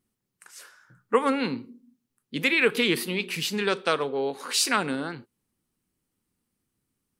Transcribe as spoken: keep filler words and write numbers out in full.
여러분, 이들이 이렇게 예수님이 귀신 들렸다고 확신하는